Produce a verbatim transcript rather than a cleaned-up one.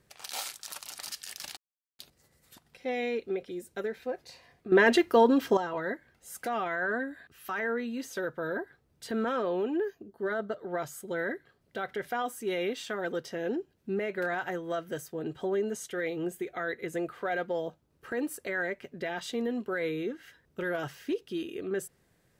Okay, Mickey's other foot. Magic Golden Flower, Scar, Fiery Usurper, Timon, Grub Rustler, Doctor Falsier, Charlatan, Megara, I love this one, Pulling the Strings, the art is incredible, Prince Eric, Dashing and Brave, Rafiki, Miss